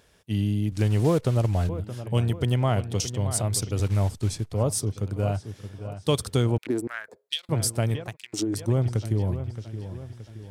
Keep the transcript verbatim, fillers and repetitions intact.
И для него это нормально. Это нормально. Он не понимает он то, не что понимает, он сам себя загнал в ту ситуацию, когда, когда тот, кто его признает первым, станет таким же изгоем, как и он.